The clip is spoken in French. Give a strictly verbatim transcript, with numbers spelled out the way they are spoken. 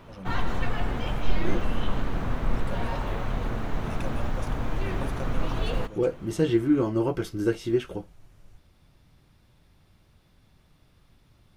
Ouais, mais ça j'ai vu en Europe, elles sont désactivées je crois.